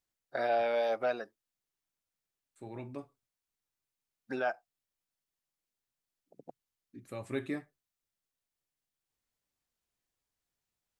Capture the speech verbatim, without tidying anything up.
آه بلد. في أوروبا؟ لا. في أفريقيا؟